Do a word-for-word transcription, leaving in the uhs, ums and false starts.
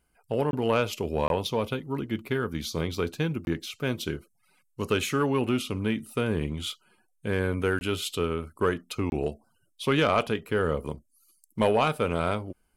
I want them to last a while, and so I take really good care of these things. They tend to be expensive, but they sure will do some neat things, and they're just a great tool. So yeah, I take care of them. My wife and I,